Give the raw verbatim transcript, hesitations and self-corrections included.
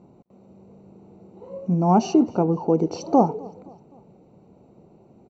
Но ошибка выходит что?